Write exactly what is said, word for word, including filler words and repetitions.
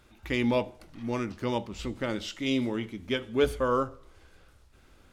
came up, wanted to come up with some kind of scheme where he could get with her